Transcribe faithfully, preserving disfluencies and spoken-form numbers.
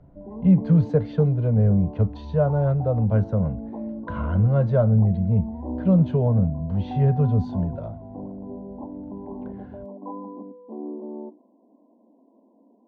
이 두 섹션들의 내용이 겹치지 않아야 한다는 발상은 가능하지 않은 일이니 그런 조언은 무시해도 좋습니다.